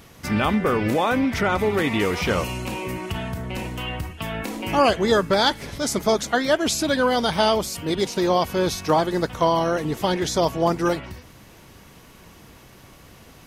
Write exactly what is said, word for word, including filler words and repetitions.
Number one travel radio show. All right, we are back. Listen, folks, are you ever sitting around the house, maybe it's the office, driving in the car, and you find yourself wondering,